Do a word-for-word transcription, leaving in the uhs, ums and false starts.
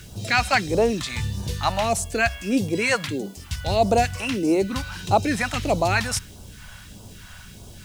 Casa Grande. A mostra Nigredo, obra em negro, apresenta trabalhos